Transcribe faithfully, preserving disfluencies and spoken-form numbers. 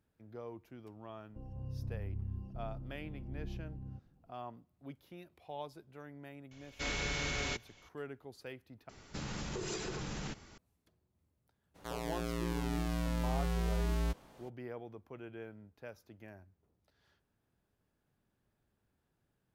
go to the run state. Uh, main ignition, um, we can't pause it during main ignition. It's a critical safety time. But once we release and modulate, we'll be able to put it in test again.